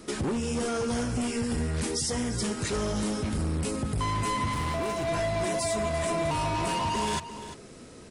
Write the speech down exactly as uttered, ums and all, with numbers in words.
We all love you, Santa Claus. With a black red suit and